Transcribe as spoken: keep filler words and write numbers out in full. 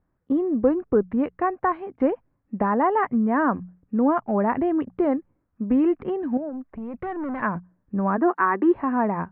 ᱤᱧ ᱵᱟᱹᱧ ᱯᱟᱹᱛᱭᱟᱹᱜ ᱠᱟᱱ ᱛᱟᱦᱮᱸ ᱡᱮ ᱫᱟᱞᱟᱞᱟᱜ ᱧᱟᱢ ᱱᱚᱶᱟ ᱚᱲᱟᱜ ᱨᱮ ᱢᱤᱫᱴᱟᱝ ᱵᱤᱞᱴᱼᱤᱱ ᱦᱳᱢ ᱛᱷᱤᱭᱮᱴᱟᱨ ᱢᱮᱱᱟᱜᱼᱟ ᱾ ᱱᱚᱶᱟ ᱫᱚ ᱟᱹᱰᱤ ᱦᱟᱦᱟᱲᱟ !